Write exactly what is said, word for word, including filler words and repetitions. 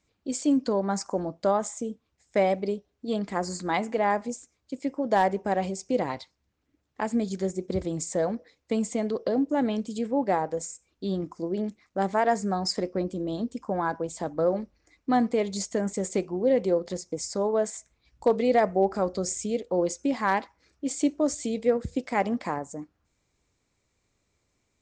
e sintomas como tosse, febre e, em casos mais graves, dificuldade para respirar. As medidas de prevenção vêm sendo amplamente divulgadas e incluem lavar as mãos frequentemente com água e sabão, manter distância segura de outras pessoas, cobrir a boca ao tossir ou espirrar e, se possível, ficar em casa.